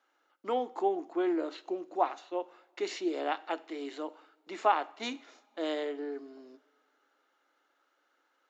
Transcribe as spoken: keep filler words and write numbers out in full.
non con quel sconquasso che si era atteso. Difatti, eh,